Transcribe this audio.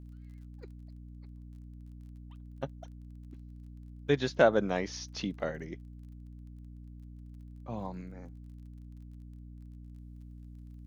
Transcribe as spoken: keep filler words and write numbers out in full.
They just have a nice tea party. Oh man.